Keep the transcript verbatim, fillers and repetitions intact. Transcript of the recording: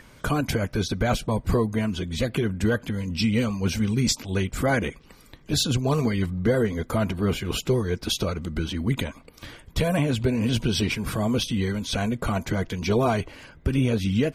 contract as the basketball program's executive director and G M was released late Friday. This is one way of burying a controversial story at the start of a busy weekend. Tanner has been in his position for almost a year and signed a contract in July, but he has yet